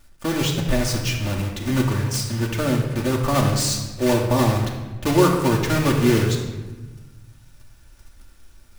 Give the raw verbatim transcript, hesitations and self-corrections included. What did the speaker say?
furnish the passage money to immigrants in return for their promise or bond to work for a term of years